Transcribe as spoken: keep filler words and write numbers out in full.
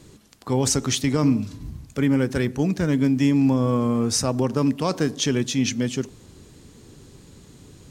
că o să câștigăm primele trei puncte, ne gândim să abordăm toate cele cinci meciuri